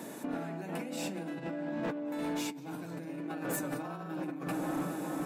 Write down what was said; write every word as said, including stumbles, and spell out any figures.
לגשר, שבח אלוהים על הצבא.